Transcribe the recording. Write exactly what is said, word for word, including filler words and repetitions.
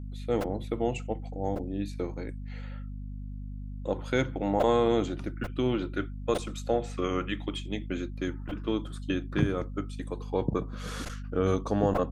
C'est bon, c'est bon, je comprends, oui, c'est vrai. Après, pour moi, j'étais plutôt, j'étais pas substance euh, nicotinique, mais j'étais plutôt tout ce qui était un peu psychotrope, euh, comment on